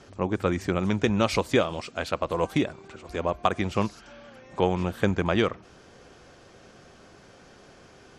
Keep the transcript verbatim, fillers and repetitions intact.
algo que tradicionalmente no asociábamos a esa patología. Se asociaba Parkinson con gente mayor.